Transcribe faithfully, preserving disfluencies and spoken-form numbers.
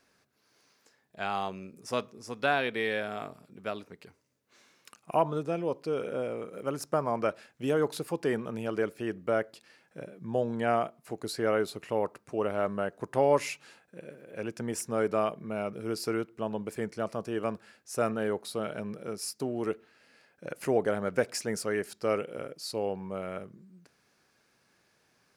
Um, så, att, så där är det väldigt mycket. Ja, men det där låter eh, väldigt spännande. Vi har ju också fått in en hel del feedback. Eh, många fokuserar ju såklart på det här med courtage. Eh, är lite missnöjda med hur det ser ut bland de befintliga alternativen. Sen är ju också en, en stor eh, fråga det här med växlingsavgifter eh, som... Eh,